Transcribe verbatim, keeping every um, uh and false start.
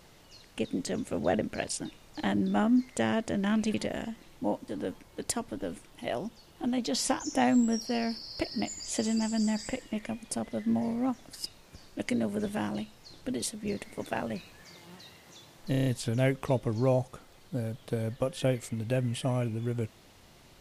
given to him for a wedding present. And Mum, Dad and Auntie Rita walked to the, the top of the hill, and they just sat down with their picnic, sitting having their picnic on the top of more rocks, looking over the valley. But it's a beautiful valley. It's an outcrop of rock that uh, butts out from the Devon side of the river.